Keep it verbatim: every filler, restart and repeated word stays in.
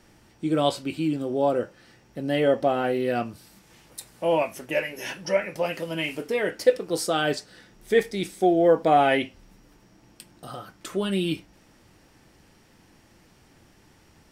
You can also be heating the water. And they are by, um, oh, I'm forgetting, I'm drawing a blank on the name, but they're a typical size, fifty-four by uh, twenty,